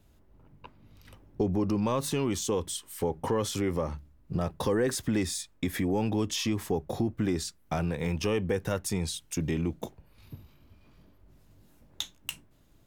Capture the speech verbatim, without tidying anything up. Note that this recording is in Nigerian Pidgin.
Obudu Mountain Resort for Cross River na correct place if you wan go chill for cool place and enjoy better things to dey look.